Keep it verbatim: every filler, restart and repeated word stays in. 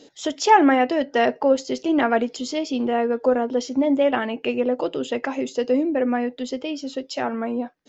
Sotsiaalmaja töötajad koostöös linnavalitsuse esindajaga korraldasid nende elanike, kelle kodu sai kahjustada ümbermajutus- ja teise sotsiaalmajja.